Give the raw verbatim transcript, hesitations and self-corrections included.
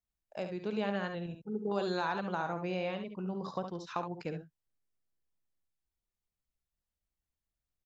آه، بيدل يعني عن ال- كل دول العالم العربية، يعني كلهم اخوات واصحاب وكده.